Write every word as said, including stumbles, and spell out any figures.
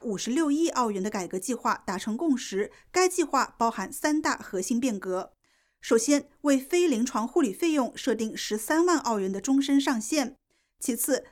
五十六亿澳元的改革计划达成共识。该计划包含三大核心变革。首先，为非临床护理费用设定十三万澳元的终身上限。其次，